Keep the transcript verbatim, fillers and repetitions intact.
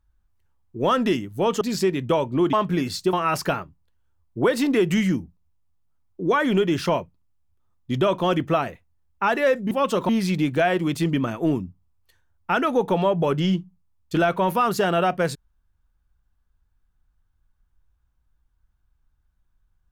One day, Vulture say the dog no dey one place. They wan ask am, "Wetin dey do you? Why you no dey shop?" The dog can't reply, "I dey Vulture come easy dey guide wetin be my own. I no go comot body till I confirm say another person